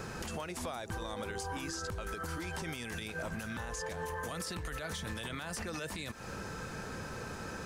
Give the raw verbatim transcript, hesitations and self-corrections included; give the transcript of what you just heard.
twenty-five kilometers east of the Cree community of Nemaska. Once in production, the Nemaska Lithium